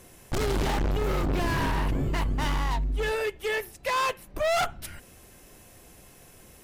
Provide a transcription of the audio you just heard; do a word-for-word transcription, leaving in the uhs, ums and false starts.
Booga booga! You just got spooked!